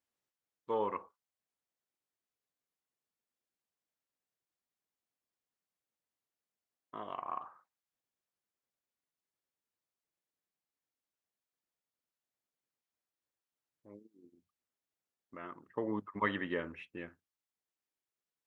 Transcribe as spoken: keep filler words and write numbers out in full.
Doğru. A! O! Ben çok uydurma gibi gelmişti ya.